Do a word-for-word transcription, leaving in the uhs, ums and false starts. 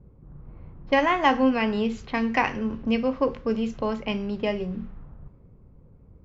Jalan Labu Manis Changkat Neighbourhood Police Post and Media Link